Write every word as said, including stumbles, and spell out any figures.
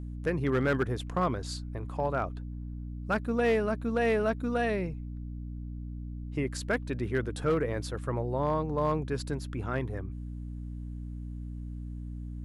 Then he remembered his promise and called out, "Laculay, laculay, laculay!" He expected to hear the toad answer from a long, long distance behind him.